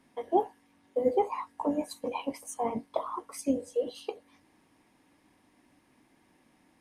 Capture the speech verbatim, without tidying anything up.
Bdiɣ tḥekku-yas ɣef lḥif tesɛeddaɣ akk si zik.